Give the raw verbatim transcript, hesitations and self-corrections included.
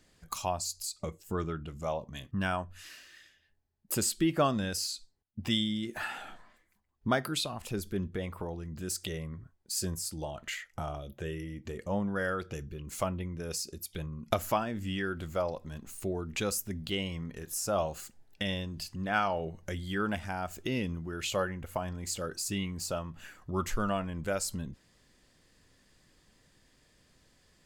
costs of further development. Now, to speak on this, the Microsoft has been bankrolling this game since launch. Uh, they they own Rare. They've been funding this. It's been a five-year development for just the game itself. And now, a year and a half in, we're starting to finally start seeing some return on investment.